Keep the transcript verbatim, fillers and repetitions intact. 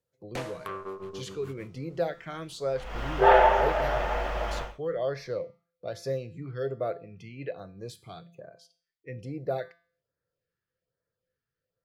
Blue Wire. Just go to Indeed.com slash Blue Wire right now and support our show by saying you heard about Indeed on this podcast. Indeed dot com